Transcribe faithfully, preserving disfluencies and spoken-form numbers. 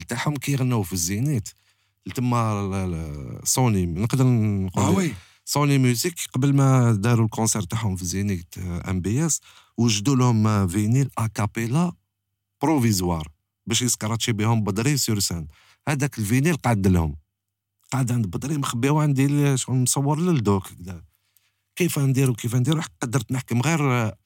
تاعهم كيغناو في الزينات تما سوني نقدر نقول سوني ميوزيك قبل ما داروا الكونسير تاعهم في زينيت ام بي اس وجدوا لهم فينيل اكابيلا بروفيزوار باش يسكراتشي بهم بدري سور سان. هذاك الفينيل قعد لهم قاعد عند بدري مخبيو عندي شغل مصور للدوك كذا كيف نديرو كيف نديرو قدرت نحكم غير